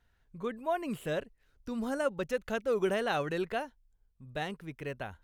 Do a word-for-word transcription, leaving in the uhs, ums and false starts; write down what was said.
Good morning sir, तुम्हाला बचत खातं उघडायला आवडेल का? बँक विक्रेता